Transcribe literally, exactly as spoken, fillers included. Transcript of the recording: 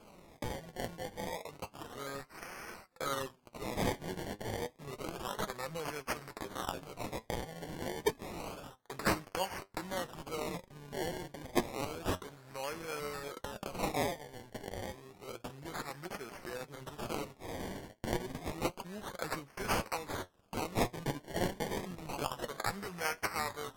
angemerkt habe,